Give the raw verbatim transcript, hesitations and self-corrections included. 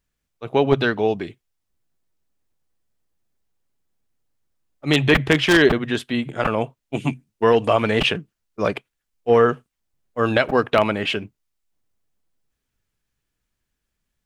Like, what would their goal be? I mean, big picture, it would just be, I don't know, world domination, like, or or network domination.